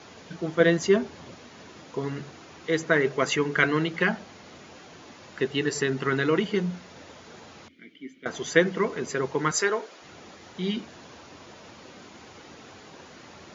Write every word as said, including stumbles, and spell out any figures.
circunferencia con esta ecuación canónica que tiene centro en el origen. Aquí está su centro, el cero coma cero, y